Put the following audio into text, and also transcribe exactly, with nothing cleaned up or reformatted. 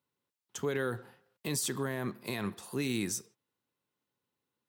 Twitter, Instagram, and please